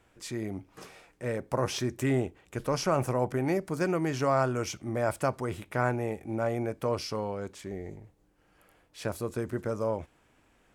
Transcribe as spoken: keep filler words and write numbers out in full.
έτσι, προσιτή και τόσο ανθρώπινη, που δεν νομίζω άλλος με αυτά που έχει κάνει να είναι τόσο έτσι, σε αυτό το επίπεδο.